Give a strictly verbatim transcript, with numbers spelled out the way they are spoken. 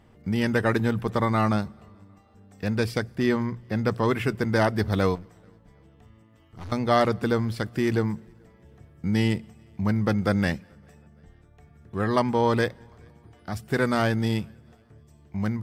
നീ എൻ്റെ കടിഞ്ഞൂൽ പുത്രനാണ്, എൻ്റെ ശക്തിയും എൻ്റെ പൗരുഷത്തിൻ്റെ ആദ്യഫലവും. അഹങ്കാരത്തിലും ശക്തിയിലും നീ മുൻപൻ തന്നെ. വെള്ളം പോലെ അസ്ഥിരനായ നീ മുൻപ്